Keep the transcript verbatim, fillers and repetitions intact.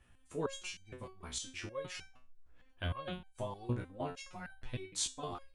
forced to give up my situation, and I am followed and watched by a paid spy